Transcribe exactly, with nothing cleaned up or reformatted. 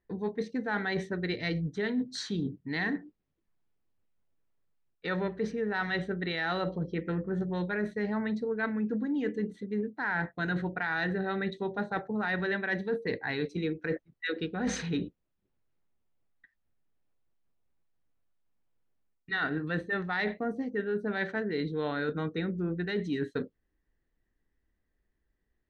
Eu vou pesquisar mais sobre. É Jiangxi, né? Eu vou pesquisar mais sobre ela, porque pelo que você falou, parece ser realmente um lugar muito bonito de se visitar. Quando eu for para a Ásia, eu realmente vou passar por lá e vou lembrar de você. Aí eu te ligo para te dizer o que que eu achei. Não, você vai, com certeza você vai fazer, João. Eu não tenho dúvida disso.